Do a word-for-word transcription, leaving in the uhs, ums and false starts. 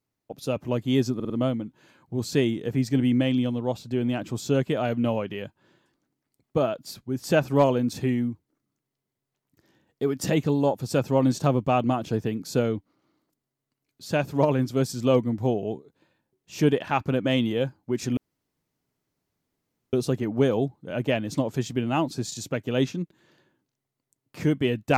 pops up like he is at the moment. We'll see if he's going to be mainly on the roster doing the actual circuit. I have no idea. But with Seth Rollins, who it would take a lot for Seth Rollins to have a bad match, I think. So Seth Rollins versus Logan Paul, should it happen at Mania, which looks like it will. Again, it's not officially been announced. It's just speculation. Could be a